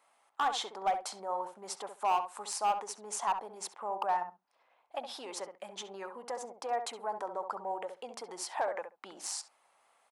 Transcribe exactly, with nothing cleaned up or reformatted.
I should like to know if Mister Fogg foresaw this mishap in his program. And here's an engineer who doesn't dare to run the locomotive into this herd of beasts.